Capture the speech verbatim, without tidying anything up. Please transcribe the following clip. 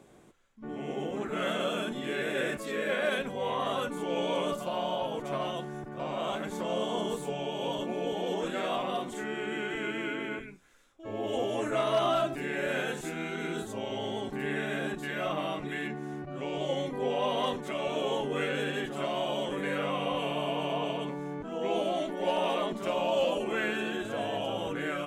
牧人夜间换作草场，看守所牧羊群。忽然天使从天降临，荣光周围照亮，荣光周围照亮。